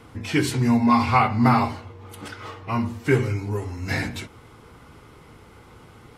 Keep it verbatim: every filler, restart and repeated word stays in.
Kiss me on my hot mouth. I'm feeling romantic.